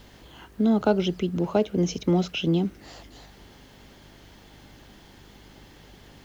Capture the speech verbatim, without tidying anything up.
ну а как же пить бухать выносить мозг жене